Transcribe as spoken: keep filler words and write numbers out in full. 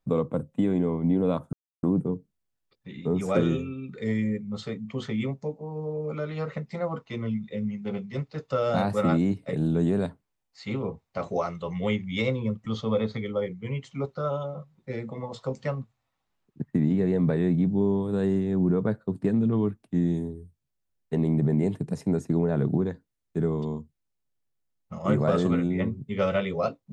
todos los partidos y no, ni uno da fruto. Sí, Entonces, igual, eh, no sé, tú seguí un poco la Liga Argentina porque en el en Independiente está, ah, bueno, sí, eh, el Loyola. sí, bo, está jugando muy bien y incluso parece que el Bayern Múnich lo está eh, como scouteando. Sí, vi que habían varios equipos de Europa scouteándolo porque en Independiente está haciendo así como una locura. Pero No, él juega súper bien igual. y Cabral igual.